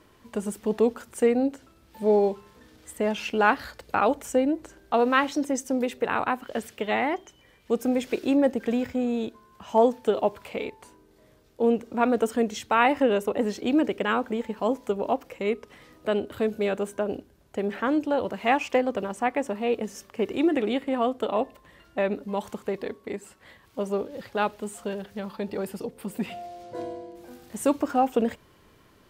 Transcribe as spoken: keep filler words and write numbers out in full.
dass es Produkte sind, die sehr schlecht gebaut sind. Aber meistens ist es zum Beispiel auch einfach ein Gerät, wo zum Beispiel immer der gleiche Halter abgeht. Und wenn man das könnte speichern, so, es ist immer der genau gleiche Halter, der abgeht, dann könnte man ja das dann dem Händler oder Hersteller dann auch sagen, so, hey, es geht immer der gleiche Halter ab, ähm, mach doch dort etwas. Also ich glaube, das äh, ja, könnte unser Opfer sein. Eine Superkraft, die ich